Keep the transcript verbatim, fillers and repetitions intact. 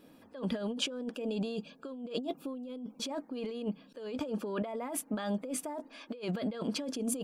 Tổng thống John Kennedy cùng đệ nhất phu nhân Jacqueline tới thành phố Dallas, bang Texas để vận động cho chiến dịch